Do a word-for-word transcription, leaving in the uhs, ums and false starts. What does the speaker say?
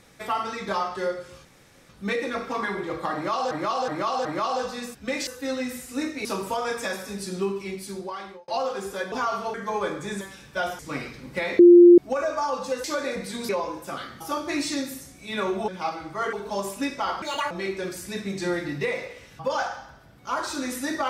family doctor. Make an appointment with your cardiologist. Make sure you're feeling sleepy. Some further testing to look into why you all of a sudden have vertigo and dizziness. That's explained, okay? What about just sure they do it all the time? Some patients, you know, will have vertigo called sleep apnea, make them sleepy during the day. But actually, sleep apnea